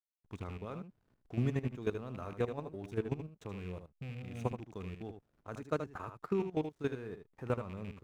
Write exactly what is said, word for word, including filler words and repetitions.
부장관, 국민의힘 쪽에서는 나경원, 오세훈 전 의원 음. 이 선두권이고 아직까지 다크호스에 해당하는 그